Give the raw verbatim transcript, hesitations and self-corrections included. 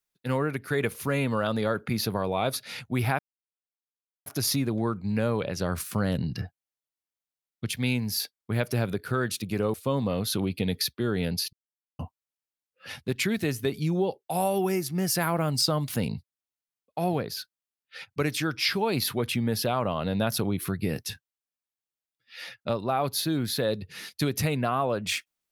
in order to create a frame around the art piece of our lives, we have to see the word no as our friend, which means we have to have the courage to get over FOMO so we can experience no. The truth is that you will always miss out on something, always. But it's your choice what you miss out on, and that's what we forget. Uh, Lao Tzu said, to attain knowledge,